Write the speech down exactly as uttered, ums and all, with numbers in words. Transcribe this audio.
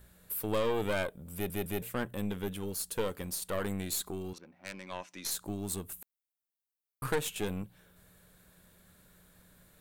flow that the, the different individuals took in starting these schools and handing off these schools of Christian